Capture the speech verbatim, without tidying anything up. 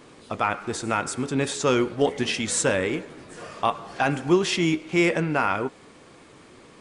about this announcement, and if so, what did she say? Uh, and will she, here and now,